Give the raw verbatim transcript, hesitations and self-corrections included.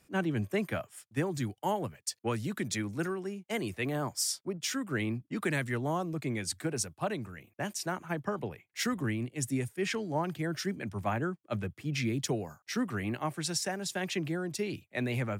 not even think of. They'll do all of it, while you can do literally anything else. With TruGreen, you can have your lawn looking as good as a putting green. That's not hyperbole. TruGreen is the official lawn care treatment provider of the P G A Tour. TruGreen offers a satisfaction guarantee, and they have a